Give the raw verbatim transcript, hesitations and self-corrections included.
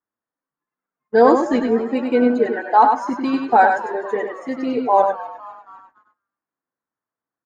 No significant genotoxicity, carcinogenicity, or